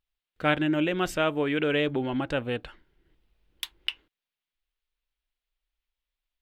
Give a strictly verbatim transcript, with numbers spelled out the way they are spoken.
Kar neno lee ma Tsavo yudore e boma ma Taveta.